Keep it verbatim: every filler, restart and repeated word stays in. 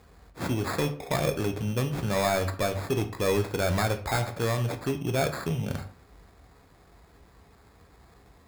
She was so quietly conventionalized by city clothes that I might have passed her on the street without seeing her.